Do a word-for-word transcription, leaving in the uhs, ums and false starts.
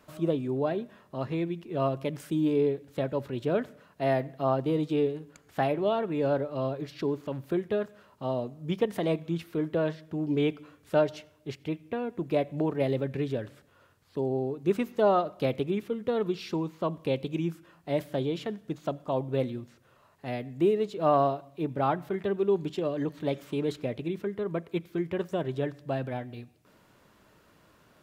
see the U I. Uh, here we uh, can see a set of results, and uh, there is a sidebar where uh, it shows some filters. Uh, we can select these filters to make search stricter to get more relevant results. So this is the category filter, which shows some categories as suggestions with some count values. And there is uh, a brand filter below, which uh, looks like same as category filter, but it filters the results by brand name.